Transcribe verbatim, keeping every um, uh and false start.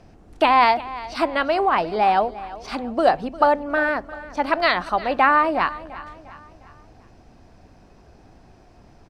แกฉันน่ะไม่ไหวแล้วฉันเบื่อพี่เปิ้ลมากฉันทำงานกับเขาไม่ได้อ่ะ